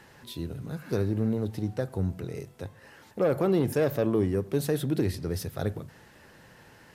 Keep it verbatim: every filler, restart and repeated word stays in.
Ma cosa di un'inutilità completa. Allora, quando iniziai a farlo io, pensai subito che si dovesse fare qua.